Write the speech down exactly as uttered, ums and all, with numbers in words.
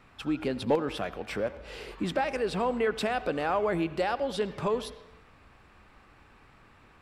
this weekend's motorcycle trip. He's back at his home near Tampa now, where he dabbles in post